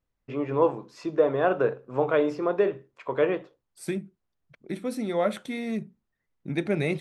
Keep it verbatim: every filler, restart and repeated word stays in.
de novo, se der merda, vão cair em cima dele, de qualquer jeito. Sim. E, tipo assim, eu acho que, independente